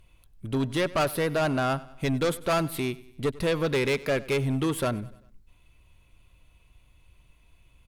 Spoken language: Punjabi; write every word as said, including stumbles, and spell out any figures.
ਦੂਜੇ ਪਾਸੇ ਦਾ ਨਾਂ ਹਿੰਦੁਸਤਾਨ ਸੀ, ਜਿੱਥੇ ਵਧੇਰੇ ਕਰਕੇ ਹਿੰਦੂ ਸਨ.